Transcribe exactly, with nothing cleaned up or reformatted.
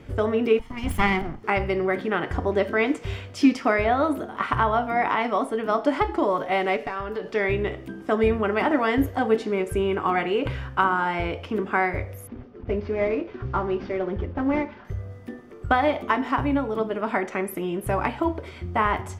filming day for me, so I've been working on a couple different tutorials. However, I've also developed a head cold, and I found during filming one of my other ones, of which you may have seen already, uh, Kingdom Hearts Sanctuary. I'll make sure to link it somewhere. But I'm having a little bit of a hard time singing, so I hope that